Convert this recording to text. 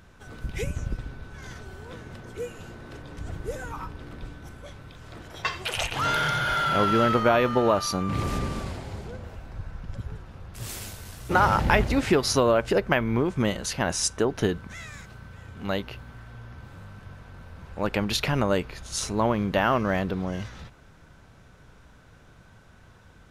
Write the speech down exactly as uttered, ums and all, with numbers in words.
I hope you learned a valuable lesson. Nah, I do feel slow though. I feel like my movement is kind of stilted. Like, like I'm just kind of like slowing down randomly.